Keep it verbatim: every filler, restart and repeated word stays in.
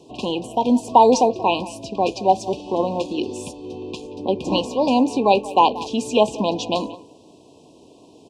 needs that inspires our clients to write to us with glowing reviews. Like Denise Williams, who writes that T C S management